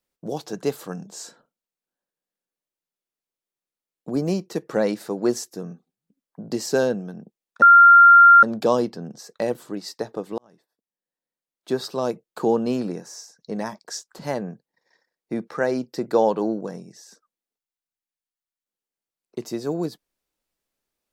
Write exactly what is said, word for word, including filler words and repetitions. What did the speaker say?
What a difference. We need to pray for wisdom, discernment, and guidance every step of life, just like Cornelius in Acts ten, who prayed to God always. It is always